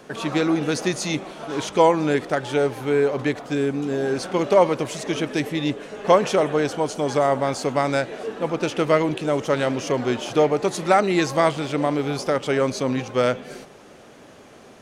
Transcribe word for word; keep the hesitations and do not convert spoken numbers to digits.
W trakcie wielu inwestycji szkolnych, także w obiekty sportowe, to wszystko się w tej chwili kończy albo jest mocno zaawansowane, no bo też te warunki nauczania muszą być dobre. To, co dla mnie jest ważne, że mamy wystarczającą liczbę